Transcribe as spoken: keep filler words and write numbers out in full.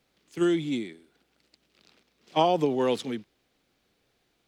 through you, all the world's going to be